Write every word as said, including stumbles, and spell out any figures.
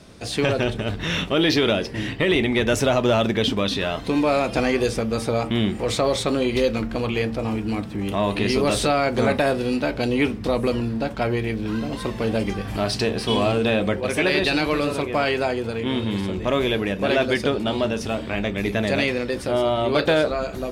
Shivraj. Only Shivraj. ಹೇಳಿ, ನಿಮಗೆ ದಸರಾ ಹಬ್ಬದ ಹಾರ್ದಿಕ ಶುಭಾಶಯ. ತುಂಬಾ ಚೆನ್ನಾಗಿದೆ ಸರ್ ದಸರಾ. ವರ್ಷ ವರ್ಷನೂ ಹೀಗೆ ನಡ್ಕೊಂಬರ್ಲಿ ಅಂತ ನಾವು ಇದು ಮಾಡ್ತೀವಿ. ಈ ವರ್ಷ ಗಲಾಟೆ ಆದ್ರಿಂದ ನೀರು ಪ್ರಾಬ್ಲಮ್ ಇಂದ ಕಾವೇರಿ ಇದರಿಂದ ಸ್ವಲ್ಪ ಇದಾಗಿದೆ ಅಷ್ಟೇ. ಸೊ ಆದ್ರೆ ಬಟ್ ಜನಗಳು ಒಂದು ಸ್ವಲ್ಪ ಇದಾಗಿದ್ದಾರೆ. ಪರವಾಗಿಲ್ಲ ಬಿಡಿ, ಅದೆಲ್ಲ ಬಿಟ್ಟು ನಮ್ಮ ದಸರಾ ಗ್ರ್ಯಾಂಡ್ ಆಗಿ ನಡೀತಾನೆ. ಬಟ್